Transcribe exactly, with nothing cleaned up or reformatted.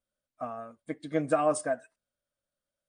Uh, Victor Gonzalez got